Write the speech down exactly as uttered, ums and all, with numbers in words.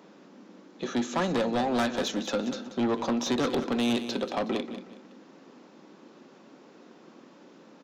If we find that wildlife has returned, we will consider opening it to the public.